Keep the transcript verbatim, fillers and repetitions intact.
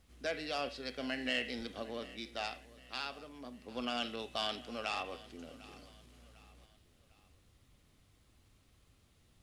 That is also recommended in the Bhagavad Gita. Abrahma bhuvanan lokan punaravartina.